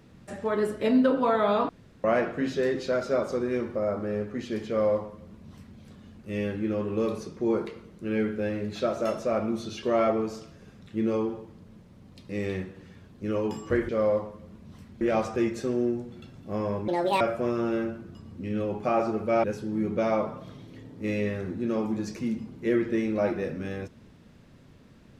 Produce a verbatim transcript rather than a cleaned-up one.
Supporters in the world. Right, appreciate, shouts out to the Empire, man. Appreciate y'all. And, you know, the love and support and everything. Shouts out to our new subscribers, you know. And, you know, pray for y'all. Y'all stay tuned. Um, you know, we have fun, you know, positive vibes. That's what we're about. And, you know, we just keep everything like that, man.